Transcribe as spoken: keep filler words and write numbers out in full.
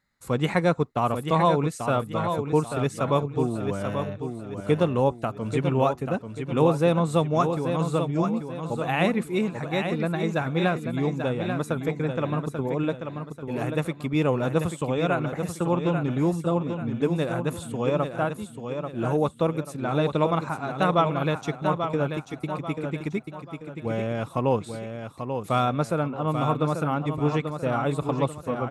فدي حاجة كنت عرفتها ولسه ب- في كورس لسه باخده و- وكده، اللي هو بتاع تنظيم الوقت ده، اللي هو ازاي انظم وقتي وانظم يومي وابقى عارف ايه الحاجات اللي انا عايز اعملها في اليوم ده. يعني مثلا فاكر انت لما انا كنت بقول لك الاهداف الكبيرة والاهداف الصغيرة، انا بحس برضه ان اليوم ده من من ضمن الاهداف الصغيرة بتاعتي، اللي هو التارجتس اللي عليا طالما انا حققتها بعمل عليها تشيك مارك كده، تك تك تك تك تك وخلاص. فمثلا انا النهارده مثلا عندي بروجكت عايز اخلصه،